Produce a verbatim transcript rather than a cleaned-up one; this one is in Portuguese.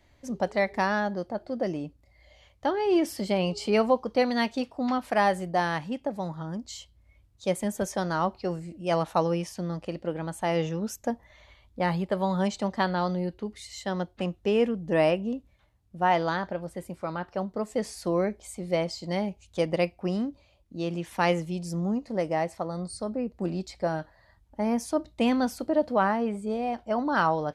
o patriarcado, tá tudo ali. Então é isso, gente. Eu vou terminar aqui com uma frase da Rita Von Hunt, que é sensacional, que eu vi, e ela falou isso naquele programa Saia Justa. E a Rita Von Hunt tem um canal no YouTube que se chama Tempero Drag. Vai lá para você se informar, porque é um professor que se veste, né, que é drag queen, e ele faz vídeos muito legais falando sobre política, é, sobre temas super atuais, e é, é uma aula.